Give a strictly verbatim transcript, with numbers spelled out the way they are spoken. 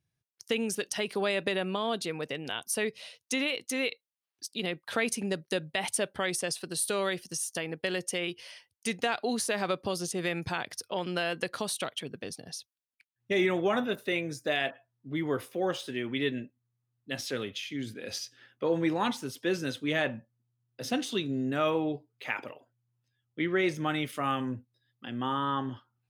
things that take away a bit of margin within that. So did it, did it, you know, creating the the better process for the story, for the sustainability, did that also have a positive impact on the the cost structure of the business? Yeah, you know, one of the things that we were forced to do, we didn't necessarily choose this, but when we launched this business, we had essentially no capital. We raised money from my mom,